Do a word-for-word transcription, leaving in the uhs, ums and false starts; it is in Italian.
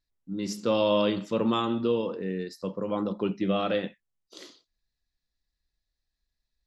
mi sto informando e sto provando a coltivare